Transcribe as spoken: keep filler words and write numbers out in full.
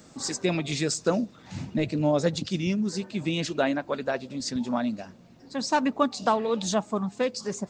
um sistema de gestão, né, que nós adquirimos e que vem ajudar aí na qualidade do ensino de Maringá. O senhor sabe quantos downloads já foram feitos desse